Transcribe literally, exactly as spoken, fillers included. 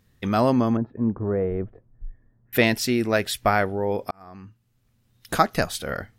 Mellow Moments Engraved, fancy like spiral um, cocktail stirrer.